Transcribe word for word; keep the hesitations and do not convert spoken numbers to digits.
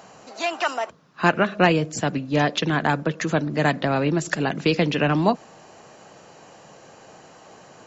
Har'a raayyaa ittisa biyyaa cinaa dhaabbachuufan gara addabaabee masqalaa dhufee kan jiran ammoo